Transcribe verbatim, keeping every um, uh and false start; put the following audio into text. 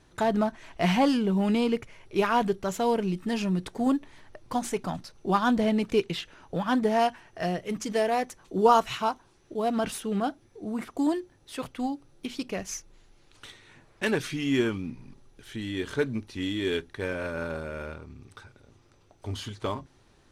قادمة هل هنالك إعادة تصور اللي تنجم تكون كونسيكونت وعندها نتائج وعندها آه انتظارات واضحة ومرسومة ويكون سورتو إفيكاس؟ أنا في في خدمتي ككونسلتان